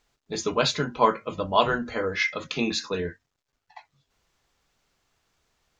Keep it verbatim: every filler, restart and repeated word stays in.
It is the western part of the modern parish of Kingsclere.